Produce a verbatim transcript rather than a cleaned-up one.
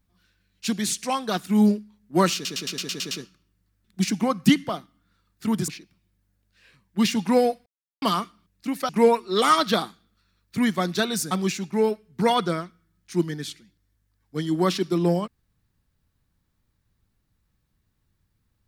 should be stronger through worship. We should grow deeper through discipleship. We should grow through grow larger through evangelism, and we should grow broader through ministry. When you worship the Lord,